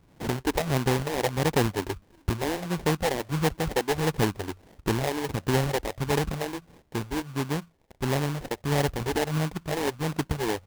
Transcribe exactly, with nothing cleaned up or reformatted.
ଏମିତି ପାଇଁ ଆନ୍ଦୋଳନ ଆରମ୍ଭ କରିଦେଲେ। ପିଲାମାନଙ୍କ ସହିତ ରାଜୁହତ୍ୟା ସବୁବେଳେ କରିଥିଲେ। ପିଲାମାନେ ସଠିକ ଭାବରେ ପାଠ ପଢ଼ି ପାରୁନାହାନ୍ତି। ଯଦି ଯଦି ପିଲାମାନେ ସଠିକ ଭାବରେ ପଢ଼ି ପାରୁନାହାନ୍ତି ତାହେଲେ ଏକ୍ଜାମ୍ କିପରି ହେବ?